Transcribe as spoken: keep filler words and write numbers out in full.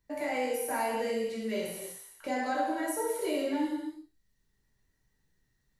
quer sair daí de vez? Porque agora começa o frio, né?